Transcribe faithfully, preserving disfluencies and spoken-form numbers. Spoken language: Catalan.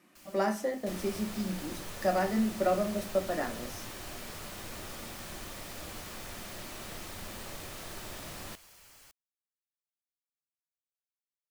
A la plaça, dansers i quintos que ballen i proven les paperades.